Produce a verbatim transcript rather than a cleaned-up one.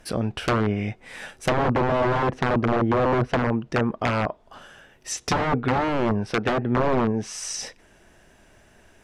on tree. Some of them are white, some of them are yellow, some of them are still green. So that means